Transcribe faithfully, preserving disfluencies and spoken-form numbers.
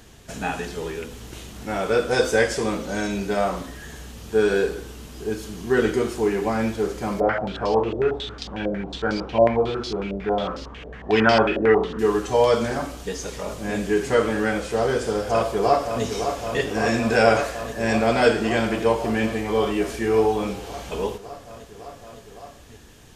No, it is really good. No, that, that's excellent, and um, the it's really good for you, Wayne, to have come back and told us this and spend the time with us. And uh, we know that you're you're retired now. Yes, that's right. And you're travelling around Australia, so half your luck. Half your luck. Half your luck. And uh, and I know that you're going to be documenting a lot of your fuel and. I will.